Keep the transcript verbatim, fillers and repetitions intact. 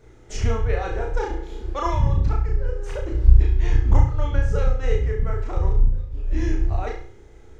पे आ जाता है, रो रो थक जाता है, घुटनों में सर दे के बैठा रो। आज